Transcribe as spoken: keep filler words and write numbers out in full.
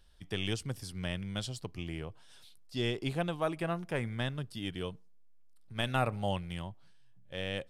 τελείως μεθυσμένοι μέσα στο πλοίο και είχαν βάλει και έναν καημένο κύριο με ένα αρμόνιο, ε,